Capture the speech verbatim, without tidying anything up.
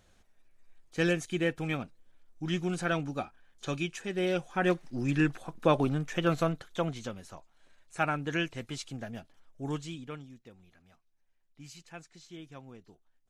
젤렌스키 대통령은 우리 군 사령부가 적이 최대의 화력 우위를 확보하고 있는 최전선 특정 지점에서 사람들을 대피시킨다면 오로지 이런 이유 때문이라며 리시찬스크시의 경우에도